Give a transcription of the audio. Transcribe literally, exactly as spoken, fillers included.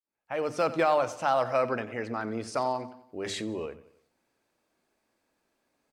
Hey, what's up, y'all? It's Tyler Hubbard, and here's my new song, Wish You Would.